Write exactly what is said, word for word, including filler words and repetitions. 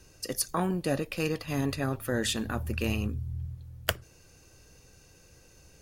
its own dedicated handheld version of the game.